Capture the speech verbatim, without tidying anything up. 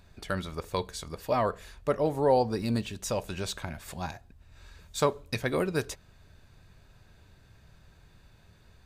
in terms of the focus of the flower, but overall the image itself is just kind of flat. So if I go to the